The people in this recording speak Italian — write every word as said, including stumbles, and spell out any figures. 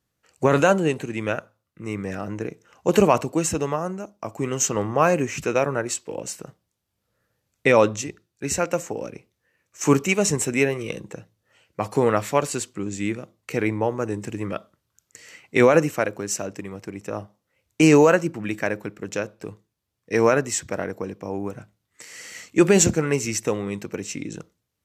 Guardando dentro di me, nei meandri, ho trovato questa domanda a cui non sono mai riuscito a dare una risposta. E oggi risalta fuori, furtiva senza dire niente, ma con una forza esplosiva che rimbomba dentro di me. È ora di fare quel salto di maturità. È ora di pubblicare quel progetto. È ora di superare quelle paure. Io penso che non esista un momento preciso.